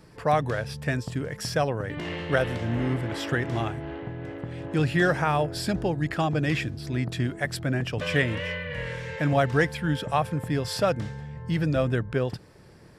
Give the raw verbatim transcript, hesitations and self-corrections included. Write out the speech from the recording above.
Progress tends to accelerate rather than move in a straight line. You'll hear how simple recombinations lead to exponential change, and why breakthroughs often feel sudden even though they're built